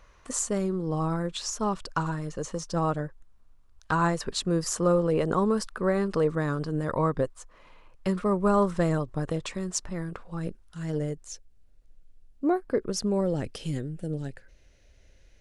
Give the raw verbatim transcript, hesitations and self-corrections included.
the same large, soft eyes as his daughter, eyes which moved slowly and almost grandly round in their orbits, and were well veiled by their transparent white eyelids. Margaret was more like him than like her.